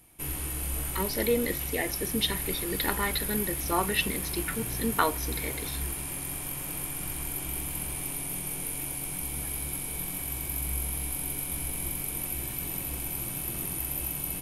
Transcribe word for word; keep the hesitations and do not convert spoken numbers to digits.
Außerdem ist sie als wissenschaftliche Mitarbeiterin des Sorbischen Instituts in Bautzen tätig.